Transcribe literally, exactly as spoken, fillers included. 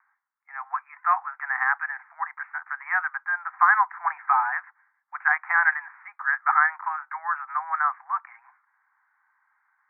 you know, what you thought was going to happen and forty percent for the other. But then the final twenty-five, which I counted in secret behind closed doors with no one else looking,